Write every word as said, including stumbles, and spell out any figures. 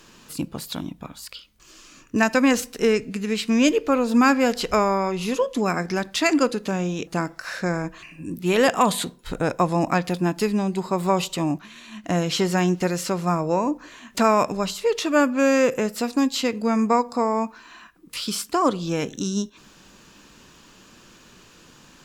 nie po stronie polskiej. Natomiast y, gdybyśmy mieli porozmawiać o źródłach, dlaczego tutaj tak y, wiele osób y, ową alternatywną duchowością y, się zainteresowało, to właściwie trzeba by cofnąć się głęboko w historię i